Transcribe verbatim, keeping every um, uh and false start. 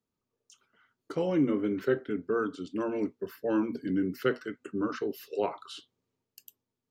Culling of infected birds is normally performed in infected commercial flocks.